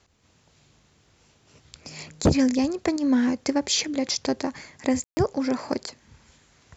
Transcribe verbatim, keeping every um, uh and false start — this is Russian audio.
кирилл я не понимаю ты вообще блядь что то раздел уже хоть